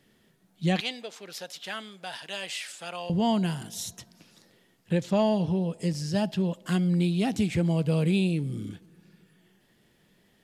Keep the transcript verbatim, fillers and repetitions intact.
یقین به فرصت کم بهرش فراوان است. رفاه و عزت و امنیتی که ما داریم